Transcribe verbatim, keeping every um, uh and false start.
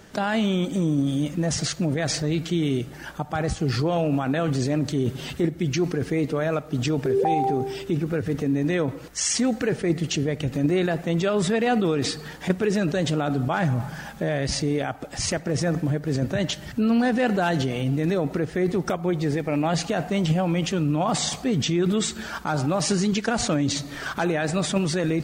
Está em, em, nessas conversas aí que aparece o João Manel dizendo que ele pediu o prefeito ou ela pediu o prefeito e que o prefeito entendeu. Se o prefeito tiver que atender, ele atende aos vereadores. Representante lá do bairro é, se, a, se apresenta como representante, não é verdade, entendeu? O prefeito acabou de dizer para nós que atende realmente os nossos pedidos, as nossas indicações. Aliás, nós somos eleitos